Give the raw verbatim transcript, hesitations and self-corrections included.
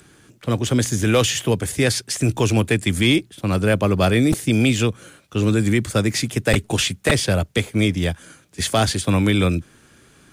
Τον ακούσαμε στις δηλώσεις του απευθείας στην Κοσμοτέ τι βι, στον Ανδρέα Παλομπαρίνη. Θυμίζω Κοσμοτέ τι βι που θα δείξει και τα είκοσι τέσσερα παιχνίδια της φάσης των ομίλων